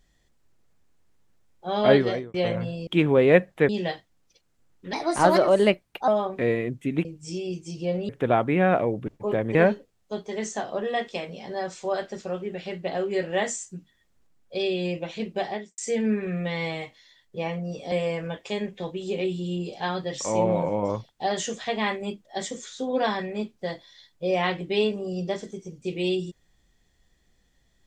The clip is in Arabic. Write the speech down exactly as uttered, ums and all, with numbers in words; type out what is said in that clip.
اه ايوه لا ايوه فاهم، يعني في هوايات. جميلة. لا بص هو عاوز انا اقول في لك، اه آه، انت ليك دي دي جميلة. بتلعبيها او كنت بتعمليها؟ كنت لسه اقول لك يعني انا في وقت فراغي بحب قوي الرسم. إيه بحب ارسم آه، يعني آه، مكان طبيعي اقعد اه ارسمه. اه اشوف حاجة على النت، اشوف صورة على النت آه، عجباني لفتت انتباهي.